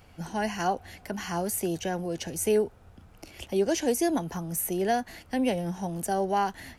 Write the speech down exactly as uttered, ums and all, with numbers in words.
開考，咁考試將會取消。如果取消文憑試啦，咁楊潤雄就話